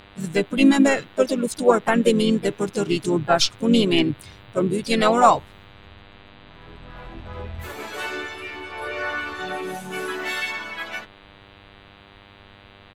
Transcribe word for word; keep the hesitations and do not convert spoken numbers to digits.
dhe veprimeve për të luftuar pandeminë dhe për të rritur bashkëpunimin. Përmbytje në Europë.